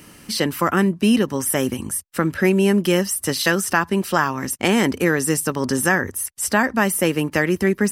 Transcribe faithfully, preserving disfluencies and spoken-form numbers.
For unbeatable savings, from premium gifts to show-stopping flowers and irresistible desserts, start by saving thirty-three percent